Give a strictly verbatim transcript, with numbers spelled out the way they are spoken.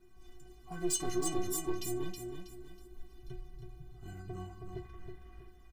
I don't know, Scotch, what's watching me? I don't know, no.